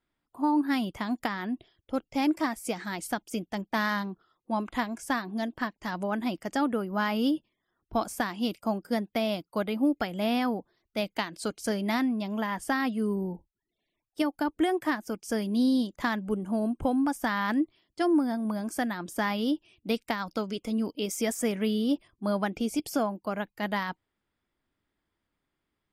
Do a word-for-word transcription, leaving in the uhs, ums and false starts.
ร้องให้ทั้งการทดแทนค่าเสียหายทรัพย์สินต่างๆรวมทั้งสร้างเงินพักถาวรให้เขาเจ้าโดยไว้เพราะสาเหตุของเขื่อนแตกก็ได้ฮู้ไปแล้วแต่การสดเสยนั้นยังลาซ่าอยู่เกี่ยวกับเรื่องค่าสดเสยนี้ท่านบุญโฮมพรหมสารเจ้าเมืองเมืองสนามไซได้กล่าวต่อวิทยุเอเชียเสรีเมื่อวันที่สิบสองกรกฎาคม